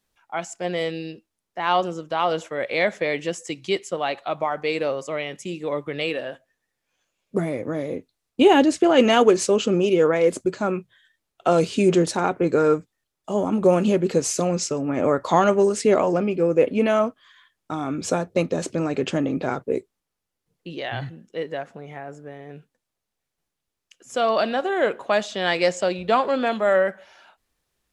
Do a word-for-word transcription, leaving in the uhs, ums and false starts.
are spending thousands of dollars for airfare just to get to like a Barbados or Antigua or Grenada. Right, right. Yeah, I just feel like now with social media, right, it's become a huger topic of, oh, I'm going here because so-and-so went, or Carnival is here. Oh, let me go there, you know? Um, so I think that's been like a trending topic. Yeah, it definitely has been. So another question, I guess, so you don't remember